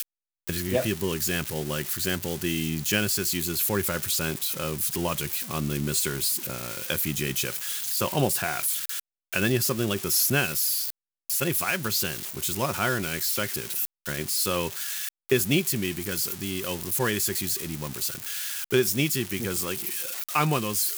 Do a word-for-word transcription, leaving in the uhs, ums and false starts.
To give yep. people an example, like, for example, the Genesis uses forty-five percent of the logic on the Mister's uh, F P G A chip, so almost half. And then you have something like the S N E S, seventy-five percent, which is a lot higher than I expected, right? So it's neat to me because the oh, the four eighty-six uses eighty-one percent. But it's neat to me because, like, I'm one of those